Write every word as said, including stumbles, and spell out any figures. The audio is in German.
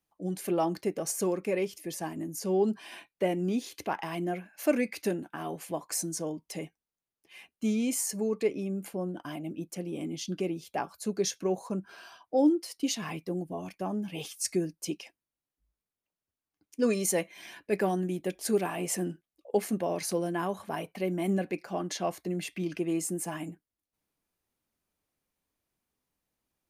und verlangte das Sorgerecht für seinen Sohn, der nicht bei einer Verrückten aufwachsen sollte. Dies wurde ihm von einem italienischen Gericht auch zugesprochen und die Scheidung war dann rechtsgültig. Luise begann wieder zu reisen. Offenbar sollen auch weitere Männerbekanntschaften im Spiel gewesen sein.